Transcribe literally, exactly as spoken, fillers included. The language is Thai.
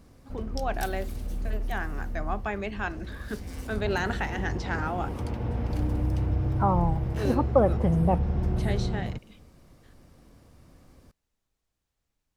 คุณทวดอะไรสักอย่างอะแต่ว่าไปไม่ทัน มันเป็นร้านขายอาหารเช้าอะอ๋อเออที่เขาเปิดถึงแบบใช่ใช่